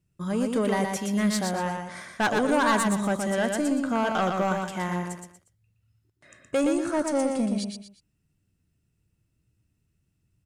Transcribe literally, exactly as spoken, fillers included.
های دولتی نشود و او را از مخاطرات این کار آگاه کرد. به این خاطر که